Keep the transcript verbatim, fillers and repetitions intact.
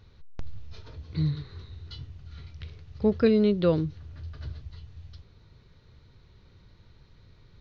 кукольный дом